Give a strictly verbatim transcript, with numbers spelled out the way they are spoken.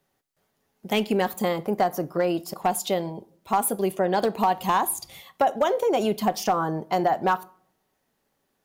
Thank you, Martin. I think that's a great question, possibly for another podcast. But one thing that you touched on and that Martin